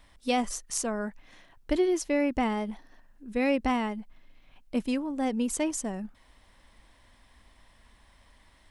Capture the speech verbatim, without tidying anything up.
"Yes, sir, but it is very bad, very bad, if you will let me say so."